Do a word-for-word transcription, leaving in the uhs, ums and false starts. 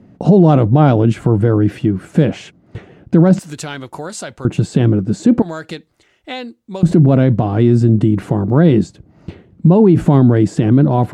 a whole lot of mileage for very few fish. The rest of the time, of course, I purchase salmon at the supermarket, and most of what I buy is indeed farm-raised. Mowi farm-raised salmon offers